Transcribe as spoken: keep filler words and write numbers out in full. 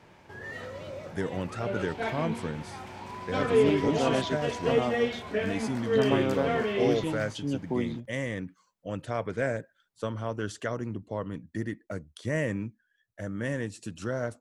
they're on top of their conference. They have a ferocious pass rush, and they seem to be playing on all facets of the game. And on top of that, somehow their scouting department did it again and managed to draft